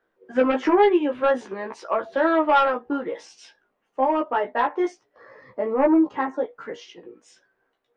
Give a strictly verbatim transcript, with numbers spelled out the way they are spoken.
The majority of residents are Theravada Buddhists, followed by Baptist and Roman Catholic Christians.